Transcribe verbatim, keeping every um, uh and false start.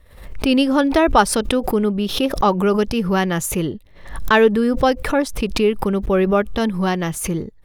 তিনি ঘণ্টাৰ পাছতো কোনো বিশেষ অগ্ৰগতি হোৱা নাছিল আৰু দুয়োপক্ষৰ স্থিতিৰ কোনো পৰিৱৰ্তন হোৱা নাছিল।